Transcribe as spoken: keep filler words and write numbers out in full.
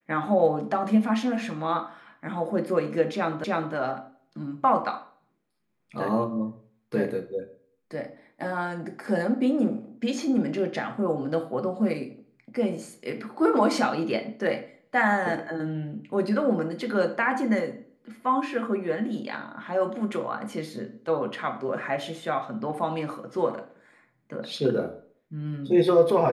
然后当天发生了什么，然后会做一个这样的这样的嗯报道。对哦，对对对对，对，嗯、可能比你比起你们这个展会，我们的活动会更呃规模小一点，对，但嗯，我觉得我们的这个搭建的方式和原理呀、还有步骤啊，其实都差不多，还是需要很多方面合作的。对，是的。所以嗯。说做好